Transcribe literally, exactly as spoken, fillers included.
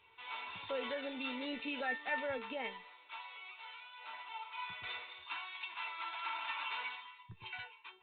so he doesn't be mean to you guys ever again.